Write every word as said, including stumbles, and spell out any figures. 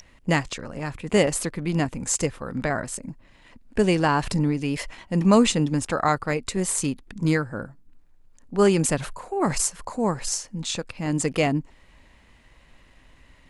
Naturally, after this, there could be nothing stiff or embarrassing. Billy laughed in relief and motioned Mister Arkwright to a seat near her. William said, "Of course, of course," and shook hands again.